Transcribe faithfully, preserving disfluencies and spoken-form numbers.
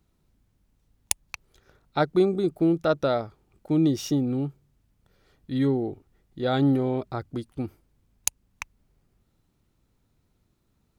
Akpengbin kun tata kun ni sinu yo ya nyo akpikun.